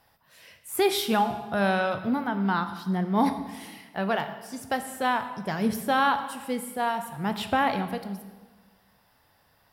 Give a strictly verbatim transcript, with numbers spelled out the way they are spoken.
C'est chiant, euh, on en a marre finalement. Euh, voilà, s'il se passe ça, il t'arrive ça, tu fais ça, ça ne matche pas, et en fait on se